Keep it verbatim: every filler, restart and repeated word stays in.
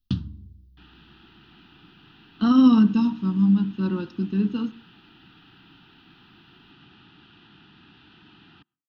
اه تحفة محمد ثروت، كنت لسه